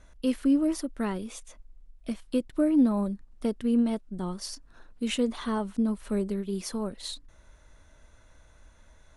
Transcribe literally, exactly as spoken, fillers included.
If we were surprised, if it were known that we met thus, we should have no further resource.